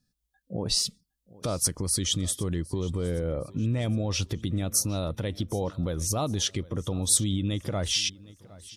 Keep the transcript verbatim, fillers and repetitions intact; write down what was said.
Ось. Та, це класичні історії, коли ви не можете піднятися на третій поверх без задишки, при тому свої найкращі